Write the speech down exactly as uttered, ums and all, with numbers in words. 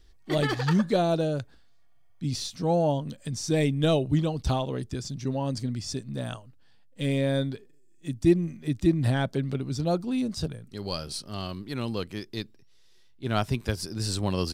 Like, you gotta be strong and say, no, we don't tolerate this, and Juwan's going to be sitting down. And it didn't it didn't happen, but it was an ugly incident. It was. Um, you know, look, it, it you know, I think that's this is one of those